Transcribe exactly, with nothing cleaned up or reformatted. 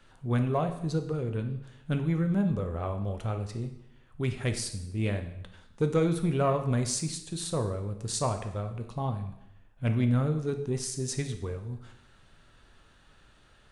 When life is a burden, and we remember our mortality, we hasten the end, that those we love may cease to sorrow at the sight of our decline, and we know that this is his will.